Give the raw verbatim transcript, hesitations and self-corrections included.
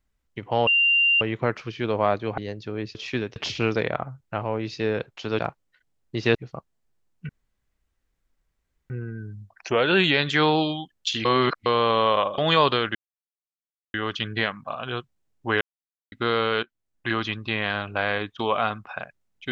女朋友一块出去的话，就研究一些去的吃的呀，然后一些值得呀一些地方。嗯，主要就是研究几个呃重要的旅旅游景点吧，就围一个旅游景点来做安排。